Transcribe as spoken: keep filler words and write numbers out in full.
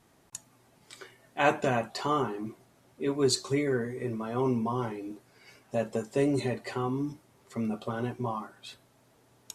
At that time, it was clear in my own mind that the thing had come from the planet Mars.